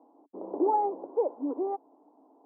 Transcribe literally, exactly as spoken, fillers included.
You ain't shit, you hear?